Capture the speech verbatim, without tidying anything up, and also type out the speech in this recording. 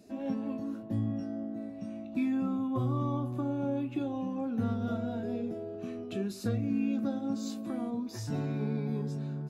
You offer your life to save us from sins.